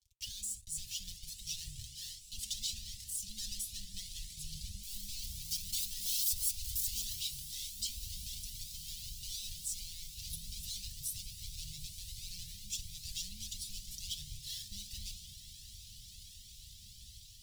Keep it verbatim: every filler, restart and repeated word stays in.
Czas zawsze na powtórzenie. I w czasie lekcji, na następnej lekcji. To było norma, że myśmy wszystko powtarzaliśmy. Dziś będą bardzo brakowało, bardzo rozbudowane podstawy programowe powodują na wielu przedmiotach, że nie ma czasu na powtarzanie. Matemat...